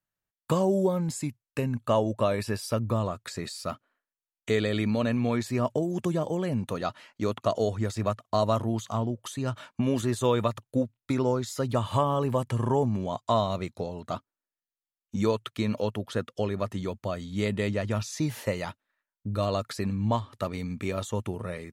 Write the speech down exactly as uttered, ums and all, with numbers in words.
Kauan sitten kaukaisessa galaksissa eleli monenmoisia outoja olentoja, jotka ohjasivat avaruusaluksia, musisoivat kuppiloissa ja haalivat romua aavikolta. Jotkin otukset olivat jopa jedejä ja sithejä, galaksin mahtavimpia sotureita.